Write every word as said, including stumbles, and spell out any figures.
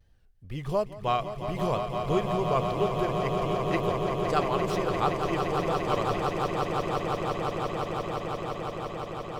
বিঘত বা বিঘত দৈর্ঘ্য বা দূরত্বের একটি একক যা মানুষের হাত দিয়ে